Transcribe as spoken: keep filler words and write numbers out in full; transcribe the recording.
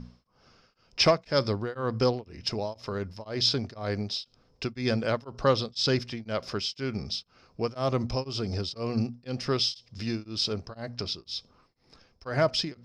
Chuck had the rare ability to offer advice and guidance, to be an ever-present safety net for students without imposing his own interests, views, and practices. Perhaps he